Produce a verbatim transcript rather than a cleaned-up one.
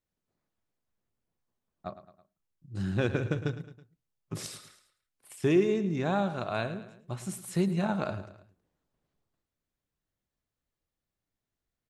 Ah. Zehn Jahre alt? Was ist zehn Jahre alt?